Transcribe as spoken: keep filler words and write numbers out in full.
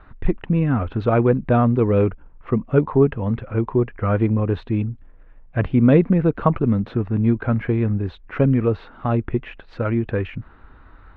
picked me out as I went down the road from Oakwood on to Oakwood, driving Modestine, and he made me the compliments of the new country in this tremulous, high-pitched salutation.